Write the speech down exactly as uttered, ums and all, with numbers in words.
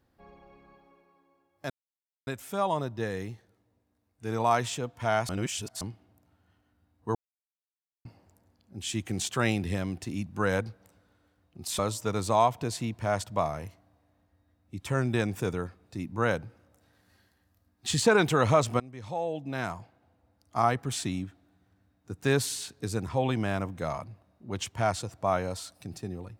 And it fell on a day that Elisha passed Shunem, where and she constrained him to eat bread, and says that as oft as he passed by, he turned in thither to eat bread. She said unto her husband, Behold, now I perceive that this is an holy man of God, which passeth by us continually.